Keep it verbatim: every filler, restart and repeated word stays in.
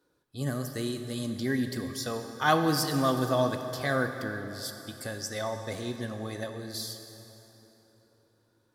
you know, they, they endear you to them. So I was in love with all the characters because they all behaved in a way that was